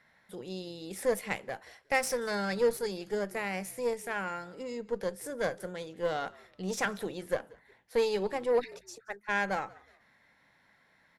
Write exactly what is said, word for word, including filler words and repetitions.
主义色彩的，但是呢又是一个在事业上郁郁不得志的这么一个理想主义者，所以我感觉我还挺喜欢他的。